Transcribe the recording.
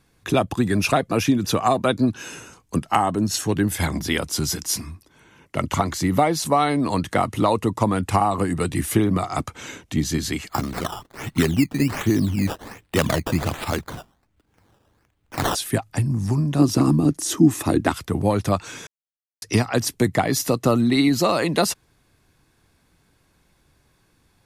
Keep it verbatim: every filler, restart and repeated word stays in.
klapprigen Schreibmaschine zu arbeiten und abends vor dem Fernseher zu sitzen. Dann trank sie Weißwein und gab laute Kommentare über die Filme ab, die sie sich ansah. Ihr Lieblingsfilm hieß »Der Malteser Falke«. Was für ein wundersamer Zufall, dachte Walter, dass er als begeisterter Leser in das